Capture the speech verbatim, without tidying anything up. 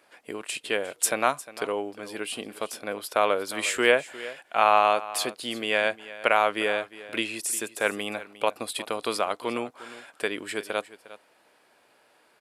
je určitě cena, kterou meziroční inflace neustále zvyšuje. A třetím je právě blížící se termín platnosti tohoto zákonu, který už je teda